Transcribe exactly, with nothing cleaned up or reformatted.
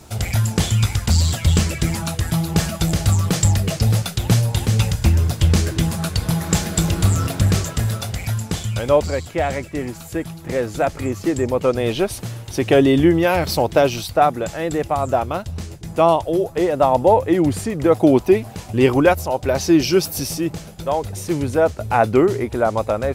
Une autre caractéristique très appréciée des motoneigistes, c'est que les lumières sont ajustables indépendamment d'en haut et d'en bas et aussi de côté. Les roulettes sont placées juste ici. Donc, si vous êtes à deux et que la motoneige